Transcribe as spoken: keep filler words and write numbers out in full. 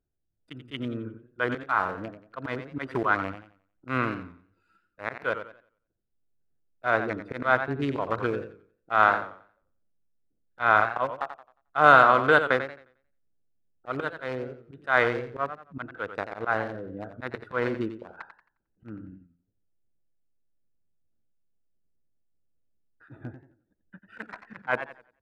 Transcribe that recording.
จริง ๆ เลยหรือเปล่าเนี่ย ก็ไม่ ไม่ชัวร์ไง อืม แต่ถ้าเกิด เอ่อ อย่างเช่นว่า ที่พี่บอกก็คือ อ่า อ่า เอา อ เออ เอาเลือดไป เอาเลือดไปวิจัยว่า มันเกิดจากอะไร อะไรอย่างเงี้ย น่าจะช่วยได้ดีกว่า อืม อาจ